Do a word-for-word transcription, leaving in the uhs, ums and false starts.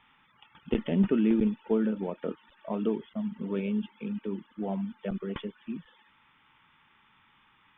They tend to live in colder waters, although some range into warm temperature seas.